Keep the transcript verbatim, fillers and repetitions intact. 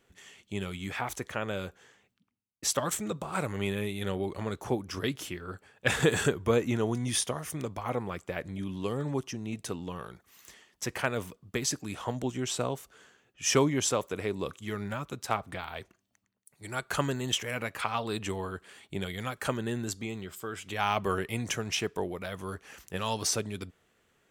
You know, you have to kind of start from the bottom. I mean, you know, I'm going to quote Drake here, but, you know, when you start from the bottom like that and you learn what you need to learn to kind of basically humble yourself, show yourself that, hey, look, you're not the top guy. You're not coming in straight out of college, or, you know, you're not coming in this being your first job or internship or whatever, and all of a sudden you're the